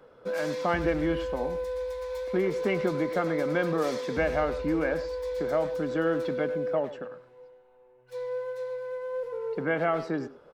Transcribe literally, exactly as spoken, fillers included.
and find them useful, please think of becoming a member of Tibet House U S to help preserve Tibetan culture. Tibet House is